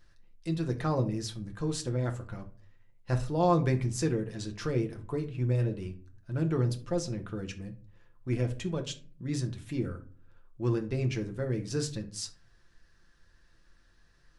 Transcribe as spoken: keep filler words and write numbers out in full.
into the colonies from the coast of Africa hath long been considered as a trait of great humanity, and under its present encouragement, we have too much reason to fear, will endanger the very existence